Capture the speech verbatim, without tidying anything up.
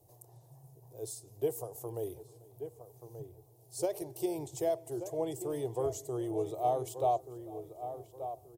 That's different for me. Different for me. Second Kings chapter twenty-three and verse three was our stop.